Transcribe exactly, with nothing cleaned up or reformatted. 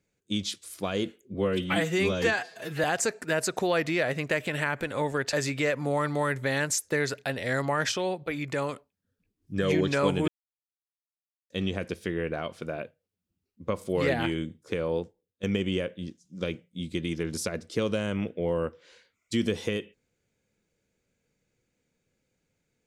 each flight where you I think like, that that's a that's a cool idea. I think that can happen over t- as you get more and more advanced. There's an air marshal, but you don't know you which know one who- it is, and you have to figure it out for that before yeah. you kill. And maybe you, like you could either decide to kill them or do the hit